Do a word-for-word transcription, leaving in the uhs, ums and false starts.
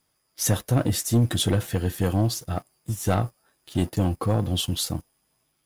Certains estiment que cela fait référence à Isa qui était encore dans son sein.